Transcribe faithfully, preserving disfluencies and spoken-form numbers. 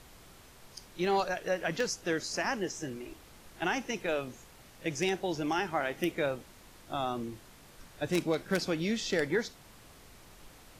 you know, I, I just, there's sadness in me. And I think of examples in my heart. I think of, um, I think what, Chris, what you shared, you're,